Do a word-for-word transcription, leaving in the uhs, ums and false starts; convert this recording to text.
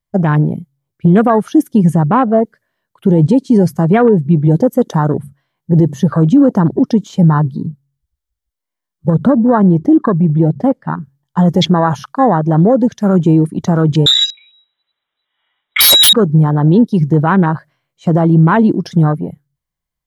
zadanie. Pilnował wszystkich zabawek, które dzieci zostawiały w bibliotece czarów, gdy przychodziły tam uczyć się magii. Bo to była nie tylko biblioteka, ale też mała szkoła dla młodych czarodziejów i czarodziejek. Tego dnia na miękkich dywanach siadali mali uczniowie.